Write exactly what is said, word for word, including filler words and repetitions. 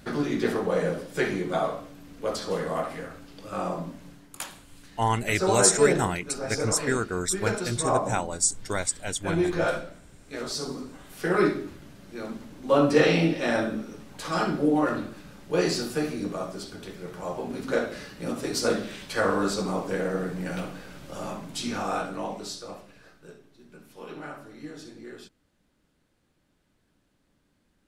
completely different way of thinking about what's going on here. Um, on a so blustery night, the said, conspirators okay, went into problem, the palace dressed as women. And we've got, you know, some fairly, you know, mundane and time-worn ways of thinking about this particular problem. We've got, you know, things like terrorism out there, and you know, um, jihad, and all this stuff that has been floating around for years and years.